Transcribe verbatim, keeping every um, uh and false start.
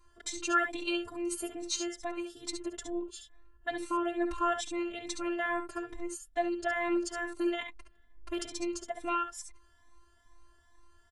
to dry the ink on the signatures by the heat of the torch, and folding the parchment into a narrow compass, then the diameter of the neck, put it into the flask.